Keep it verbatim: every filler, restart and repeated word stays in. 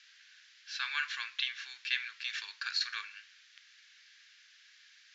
Someone from Team Fu came looking for Katsudon.